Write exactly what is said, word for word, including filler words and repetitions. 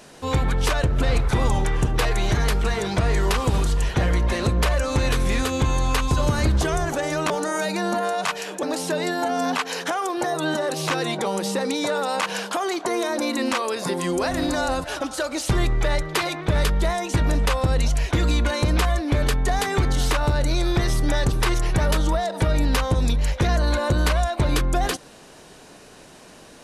I'm talking slick back, kick back, gang sipping forties. You keep playing another day with your shorty. Mismatch fish, that was way before you know me. Got a lot of love, but you better